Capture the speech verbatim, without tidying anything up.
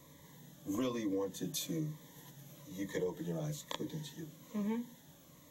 really wanted to, you could open your eyes, couldn't you? Mm-hmm.